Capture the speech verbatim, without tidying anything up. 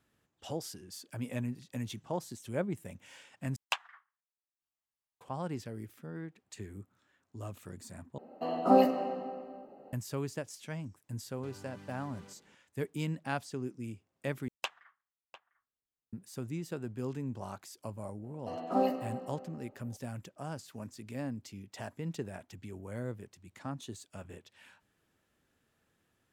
pulses. I mean, energy, energy pulses through everything. And qualities are referred to, love, for example. And so is that strength, and so is that balance. They're in absolutely every. So these are the building blocks of our world. And ultimately it comes down to us, once again, to tap into that, to be aware of it, to be conscious of it.